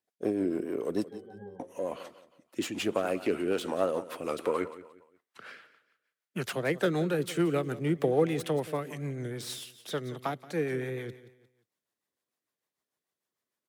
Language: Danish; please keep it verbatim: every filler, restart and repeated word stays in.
Øh, og det, og det synes jeg bare ikke, jeg hører så meget om fra Lars Boje. Jeg tror da ikke, der er nogen, der er i tvivl om, at Nye Borgerlige står for en sådan ret øh,